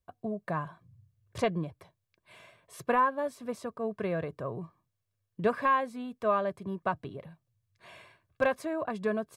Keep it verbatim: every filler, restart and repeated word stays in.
U K. Předmět. Zpráva s vysokou prioritou. Dochází toaletní papír. Pracuju až do noci